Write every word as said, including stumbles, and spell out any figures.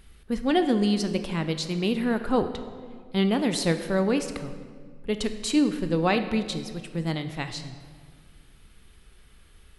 With one of the leaves of the cabbage they made her a coat, and another served for a waistcoat, but it took two for the wide breeches which were then in fashion.